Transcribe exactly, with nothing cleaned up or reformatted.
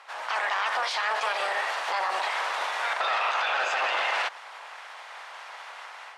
அவரோட ஆத்மா சாந்தி அடையும் நான் நம்புறேன்.